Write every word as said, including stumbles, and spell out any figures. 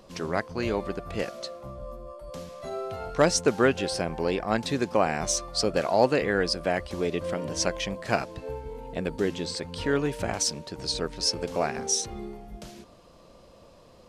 directly over the pit. Press the bridge assembly onto the glass so that all the air is evacuated from the suction cup, and the bridge is securely fastened to the surface of the glass.